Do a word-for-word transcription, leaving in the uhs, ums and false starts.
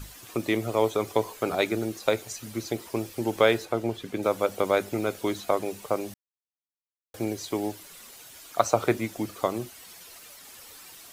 von dem heraus einfach meinen eigenen Zeichenstil ein bisschen gefunden, wobei ich sagen muss, ich bin da bei weitem nicht, wo ich sagen kann, ist so eine Sache, die ich gut kann.